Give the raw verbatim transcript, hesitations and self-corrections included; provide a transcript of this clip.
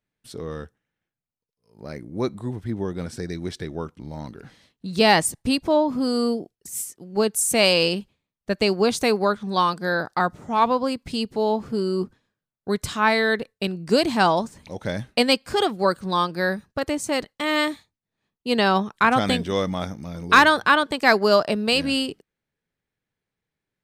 or like what group of people are going to say they wish they worked longer? Yes. People who s- would say that they wish they worked longer are probably people who retired in good health. Okay. And they could have worked longer, but they said, eh, you know, I don't think to enjoy my, my life. I don't, I don't think I will. And maybe yeah.